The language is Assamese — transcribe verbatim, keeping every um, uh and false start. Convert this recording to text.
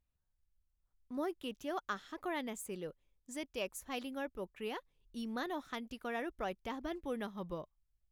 মই কেতিয়াও আশা কৰা নাছিলো যে টেক্স ফাইলিঙৰ প্ৰক্ৰিয়া ইমান অশান্তিকৰ আৰু প্ৰত্যাহ্বানপূৰ্ণ হ'ব।